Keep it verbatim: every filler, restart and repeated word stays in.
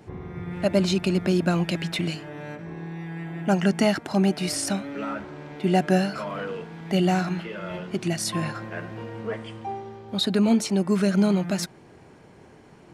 La Belgique et les Pays-Bas ont capitulé. L'Angleterre promet du sang, du labeur, des larmes et de la sueur. On se demande si nos gouvernants n'ont pas